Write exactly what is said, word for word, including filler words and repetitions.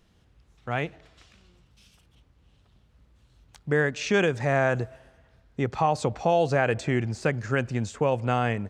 right? Barak should have had the Apostle Paul's attitude in Second Corinthians twelve nine.